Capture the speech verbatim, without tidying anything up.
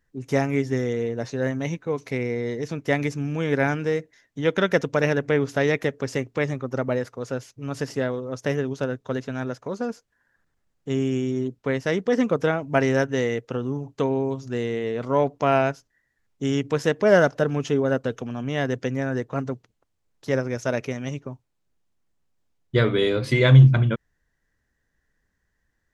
el tianguis de la Ciudad de México, que es un tianguis muy grande. Y yo creo que a tu pareja le puede gustar, ya que pues eh, puedes encontrar varias cosas. No sé si a, a ustedes les gusta coleccionar las cosas. Y pues ahí puedes encontrar variedad de productos, de ropas. Y pues se puede adaptar mucho igual a tu economía, dependiendo de cuánto quieras gastar aquí en México. Ya veo, sí, a mí, a mí